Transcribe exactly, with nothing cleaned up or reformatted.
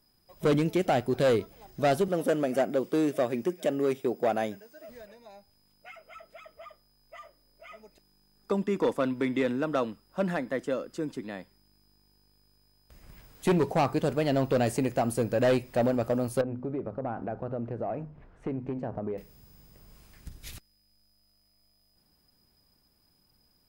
Với những chế tài cụ thể và giúp nông dân mạnh dạn đầu tư vào hình thức chăn nuôi hiệu quả này. Công ty cổ phần Bình Điền Lâm Đồng hân hạnh tài trợ chương trình này. Chuyên mục khoa học kỹ thuật với nhà nông tuần này xin được tạm dừng tại đây. Cảm ơn bà con nông dân, quý vị và các bạn đã quan tâm theo dõi. Xin kính chào tạm biệt.